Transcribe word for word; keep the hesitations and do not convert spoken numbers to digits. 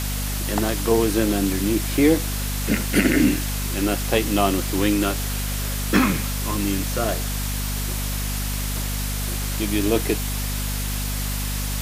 and that goes in underneath here, and that's tightened on with the wing nut on the inside. Give you a look at